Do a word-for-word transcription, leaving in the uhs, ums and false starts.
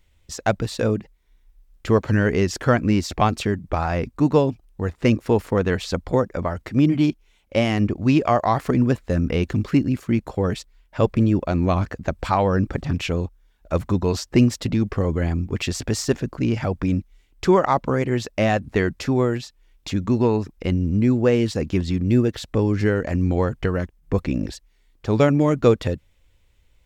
This episode, Tourpreneur, is currently sponsored by Google. We're thankful for their support of our community, and we are offering with them a completely free course helping you unlock the power and potential of Google's Things to Do program, which is specifically helping tour operators add their tours to Google in new ways that gives you new exposure and more direct bookings. To learn more, go to